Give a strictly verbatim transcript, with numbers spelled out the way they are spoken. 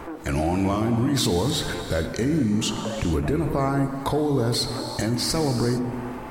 an online resource that aims to identify, coalesce, and celebrate